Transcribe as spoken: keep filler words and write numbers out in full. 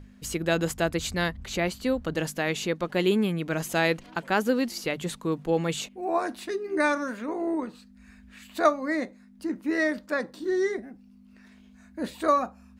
Всегда достаточно. К счастью, подрастающее поколение не бросает, оказывает всяческую помощь. Очень горжусь, что вы теперь такие, что